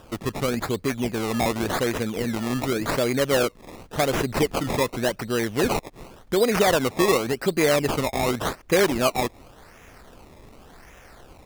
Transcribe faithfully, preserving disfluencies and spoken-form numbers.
he could turn into a big nigga the remainder of the season ending injury, so he never kind of subjects himself to that degree of risk. But when he's out on the field, it could be Anderson at age thirty, not age